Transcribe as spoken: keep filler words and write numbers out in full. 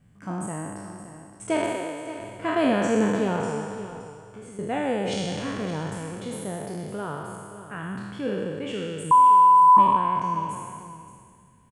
concept. Step cafe latte macchiato. This is a variation of cafe latte, which is served in a glass and purely for visual reasons, made by adding yeast.